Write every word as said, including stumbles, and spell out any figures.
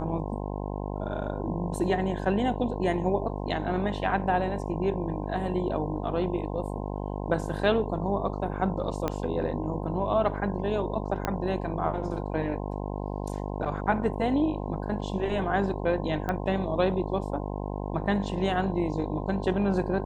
بس يعني خلينا اكون يعني هو يعني انا ماشي عدى على ناس كتير من اهلي او من قرايبي اتوفوا، بس خاله كان هو اكتر حد اثر فيا، لان هو كان هو اقرب حد ليا واكتر حد ليا كان معاه ذكريات. لو حد تاني ما كانش ليا معاه ذكريات، يعني حد تاني من قرايبي اتوفى ما كانش ليه عندي ذك... ما كانش بينا ذكريات